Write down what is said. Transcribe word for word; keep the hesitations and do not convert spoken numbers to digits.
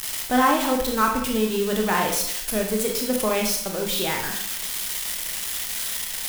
but I had hoped an opportunity would arise for a visit to the forests of Oceania.